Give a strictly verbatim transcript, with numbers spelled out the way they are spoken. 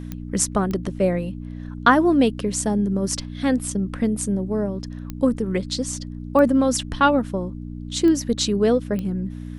responded the fairy. "I will make your son the most handsome prince in the world, or the richest, or the most powerful. Choose which you will for him."